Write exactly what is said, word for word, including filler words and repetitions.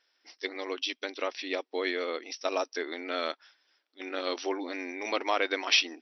tehnologii pentru a fi apoi instalate în, în, volu- în număr mare de mașini.